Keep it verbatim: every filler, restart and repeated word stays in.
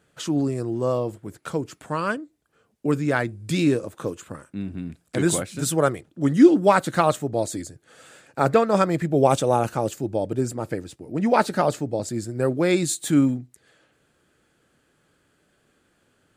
actually in love with Coach Prime or the idea of Coach Prime? Mm-hmm. Good and this, question. This is what I mean. When you watch a college football season, I don't know how many people watch a lot of college football, but it is my favorite sport. When you watch a college football season, there are ways to